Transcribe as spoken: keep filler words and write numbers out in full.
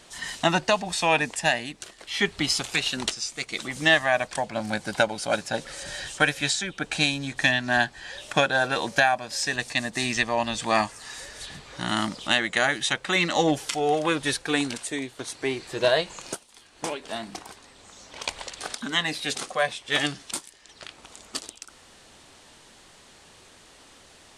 Now the double-sided tape should be sufficient to stick it. We've never had a problem with the double-sided tape, but if you're super keen you can uh, put a little dab of silicone adhesive on as well. Um, there we go. So clean all four. We'll just clean the two for speed today. Right then. And then it's just a question